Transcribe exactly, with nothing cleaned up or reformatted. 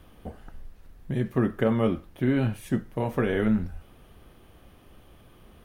Vi plukka multu, suppa og fleven.